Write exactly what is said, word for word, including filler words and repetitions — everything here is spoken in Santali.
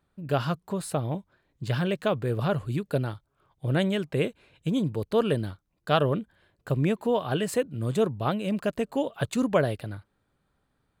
ᱜᱟᱦᱟᱠ ᱠᱚ ᱥᱟᱶ ᱡᱟᱦᱟᱸ ᱞᱮᱠᱟ ᱵᱮᱣᱦᱟᱨ ᱦᱩᱭᱩᱜ ᱠᱟᱱᱟ ᱚᱱᱟ ᱧᱮᱞᱛᱮ ᱤᱧᱤᱧ ᱵᱚᱛᱚᱨ ᱞᱮᱱᱟ ᱠᱟᱨᱚᱱ ᱠᱟᱹᱢᱤᱭᱟᱹ ᱠᱚ ᱟᱞᱮ ᱥᱮᱫ ᱱᱚᱡᱚᱨ ᱵᱟᱝ ᱮᱢ ᱠᱟᱛᱮ ᱠᱚ ᱟᱹᱪᱩᱨ ᱵᱟᱲᱟᱭ ᱠᱟᱱᱟ ᱾